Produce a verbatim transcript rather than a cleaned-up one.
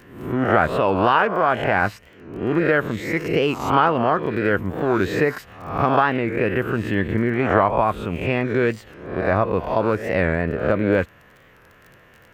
Right. So live broadcast, we'll be there from six to eight. Smile and Mark will be there from four to six. Come by, make a difference in your community, drop off some canned goods with the help of Publix and W S